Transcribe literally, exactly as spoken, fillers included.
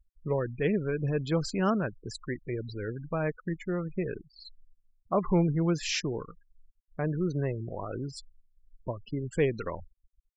Lord David had Josiana discreetly observed by a creature of his, of whom he was sure, and whose name was Barkilphedro.